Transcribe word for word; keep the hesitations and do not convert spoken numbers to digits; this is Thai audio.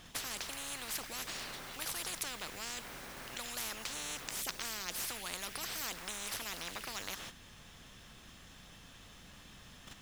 ค่ะที่นี่รู้สึกว่าไม่ค่อยได้เจอแบบว่าโรงแรมที่สะอาดสวยแล้วก็หาดดีขนาดนี้มาก่อนเลย